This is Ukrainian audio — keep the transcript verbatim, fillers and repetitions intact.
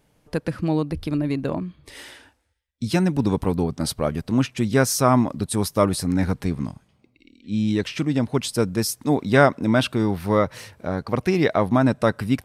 тих молодиків на відео? Я не буду виправдовувати насправді, тому що я сам до цього ставлюся негативно. І якщо людям хочеться десь, ну, я мешкаю в квартирі, а в мене так вікна